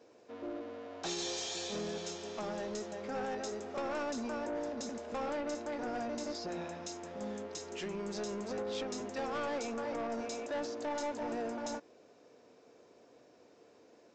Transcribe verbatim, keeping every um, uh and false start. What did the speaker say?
Find it kinda funny, and find it kinda sad. The dreams in which I'm dying are the best I've ever